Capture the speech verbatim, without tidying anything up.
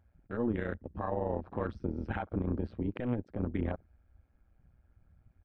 earlier, the Powerball, of course, is happening this weekend. It's going to be happening